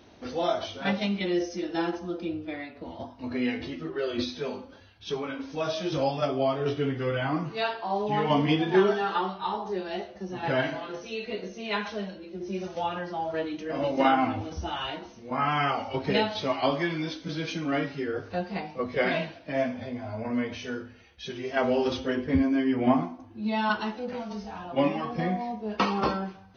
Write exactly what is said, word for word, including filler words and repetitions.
flush. I think it is too. That's looking very cool. Okay, yeah, keep it really still. So when it flushes, all that water is going to go down? Yep, all the water. Do you want me to do it? No, I'll, I'll do it because okay. I want to see. You can see actually, you can see the water's already dripping oh, wow. from the sides. Wow. Okay, yep. So I'll get in this position right here. Okay. Okay. Great. And hang on, I want to make sure. So do you have all the spray paint in there you want? Yeah, I think I'll just add a One little more pink? bit more.